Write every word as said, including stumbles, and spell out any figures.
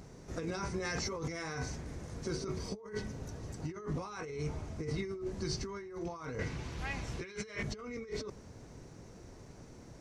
enough natural gas to support your body if you destroy your water. There's that Joni Mitchell